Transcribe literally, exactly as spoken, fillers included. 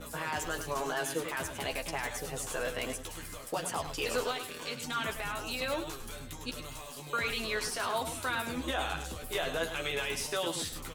who has mental illness, who has panic attacks, who has these other things. What's helped you? Is it like it's not about you? Separating yourself from... Yeah, yeah, that, I mean, I still